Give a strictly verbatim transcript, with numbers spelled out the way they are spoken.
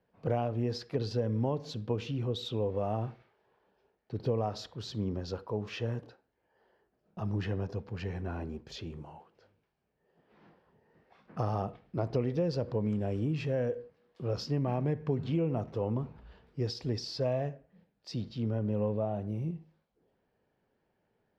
Právě skrze moc Božího slova tuto lásku smíme zakoušet a můžeme to požehnání přijmout. A na to lidé zapomínají, že vlastně máme podíl na tom, jestli se cítíme milováni,